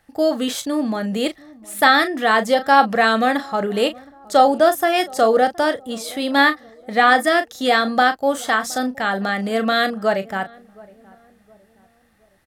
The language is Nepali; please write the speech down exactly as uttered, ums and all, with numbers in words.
को विष्णु मन्दिर सान राज्यका ब्राह्मणहरूले चौध सय चौरत्तर इस्वीमा राजा कियाम्बाको शासनकालमा निर्माण गरेका